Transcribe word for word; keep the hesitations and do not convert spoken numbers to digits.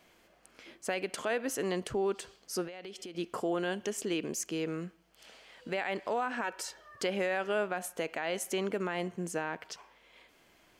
Sei getreu bis in den Tod, so werde ich dir die Krone des Lebens geben. Wer ein Ohr hat, der höre, was der Geist den Gemeinden sagt.